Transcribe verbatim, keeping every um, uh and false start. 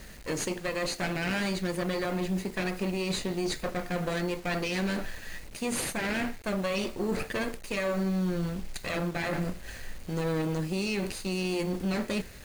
eu sei que vai gastar mais, mas é melhor mesmo ficar naquele eixo ali de Copacabana e Ipanema, quiçá também Urca, que é um, é um bairro no, no Rio que não tem